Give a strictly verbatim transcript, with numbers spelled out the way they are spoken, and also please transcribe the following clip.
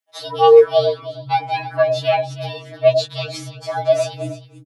King Henry and their courtiers gave rich gifts to Odysseus.